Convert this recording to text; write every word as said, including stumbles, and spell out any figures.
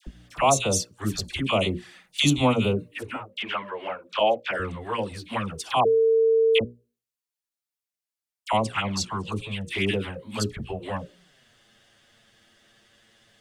process. Rufus Peabody, he's one of the, if not the number one golf player in the world, he's one of the top. All the time was sort of looking at data that most people weren't